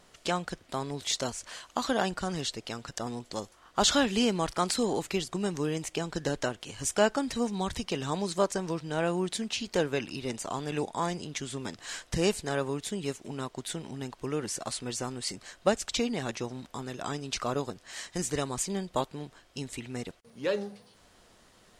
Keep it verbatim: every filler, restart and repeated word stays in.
կյանքը տանուլ չտաս, ախր այնքան հեշտ է կյանքը տանուլ տալ։ Աշխարհը լի է մարդկանցով, ովքեր զգում են, որ իրենց կյանքը դատարկ է։ Հսկայական թվով մարդիկ էլ համոզված են, որ հնարավորություն չի տրվել իրենց անելու այն, ինչ ուզում են, թեև հնարավորություն եւ ունակություն ունենք բոլորս, ասում էր Զանուսին, բայց քչերին է հաջողվում անել այն, ինչ կարող են։ Հենց դրա մասին են պատմում իմ ֆիլմերը։